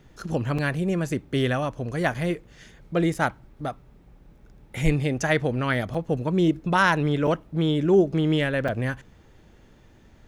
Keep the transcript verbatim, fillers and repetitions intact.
คือผมทำงานที่นี่มาสิบปีแล้วอ่ะผมก็อยากให้บริษัทแบบเห็นเห็นใจผมหน่อยอ่ะเพราะผมก็มีบ้านมีรถมีลูกมีเมียอะไรแบบเนี้ย